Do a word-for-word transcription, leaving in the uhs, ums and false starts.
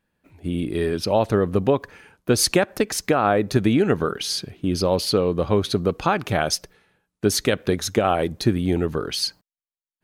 He is author of the book, The Skeptic's Guide to the Universe. He's also the host of the podcast, The Skeptic's Guide to the Universe.